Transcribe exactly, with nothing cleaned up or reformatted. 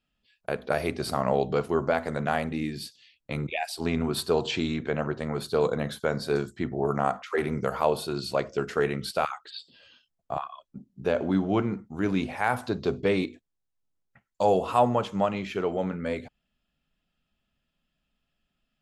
I, I hate to sound old, but if we were back in the nineties and gasoline was still cheap and everything was still inexpensive, people were not trading their houses like they're trading stocks, uh, that we wouldn't really have to debate, oh, how much money should a woman make?